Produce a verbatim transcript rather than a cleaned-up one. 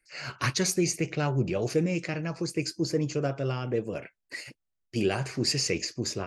Aceasta este Claudia, o femeie care n-a fost expusă niciodată la adevăr. Pilat fusese expus la